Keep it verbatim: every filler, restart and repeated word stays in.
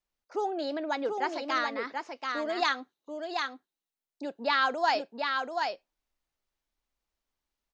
พรุ่งนี้มันวันหยุดราชการนะราชการรู้หรือยังรู้หรือยังหยุดยาวด้วยหยุดยาวด้วย